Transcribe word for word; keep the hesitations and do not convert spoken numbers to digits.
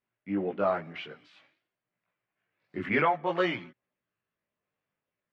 you will die in your sins. If you don't believe